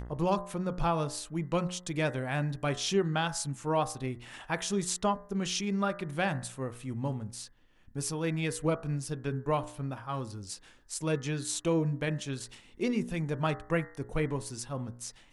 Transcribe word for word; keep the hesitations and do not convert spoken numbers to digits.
A block from the palace, we bunched together and, by sheer mass and ferocity, actually stopped the machine-like advance for a few moments. Miscellaneous weapons had been brought from the houses, sledges, stone benches, anything that might break the Quabos' helmets,